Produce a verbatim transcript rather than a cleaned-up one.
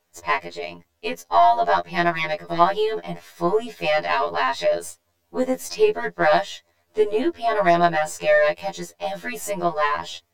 Packaging. It's all about panoramic volume and fully fanned out lashes. With its tapered brush, the new Panorama Mascara catches every single lash,